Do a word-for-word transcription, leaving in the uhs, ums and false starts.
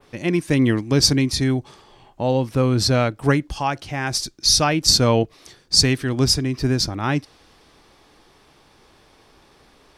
anything you're listening to, all of those uh, great podcast sites. So say if you're listening to this on iTunes,